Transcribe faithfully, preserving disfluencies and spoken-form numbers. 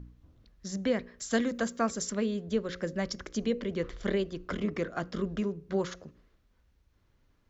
сбер салют остался своей девушкой значит к тебе придет фредди крюгер отрубил бошку